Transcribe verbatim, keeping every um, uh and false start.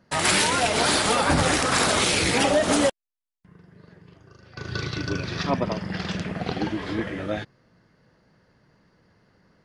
हाँ बताओ।